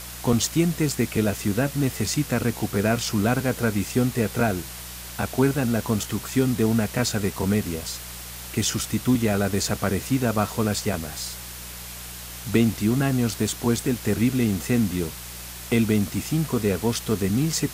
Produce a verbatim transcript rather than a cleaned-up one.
Conscientes de que la ciudad necesita recuperar su larga tradición teatral, acuerdan la construcción de una casa de comedias, que sustituya a la desaparecida Bajo las llamas. veintiún años después del terrible incendio, el veinticinco de agosto de mil setecientos